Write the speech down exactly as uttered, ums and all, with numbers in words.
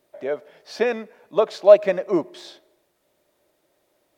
Sin looks like an oops.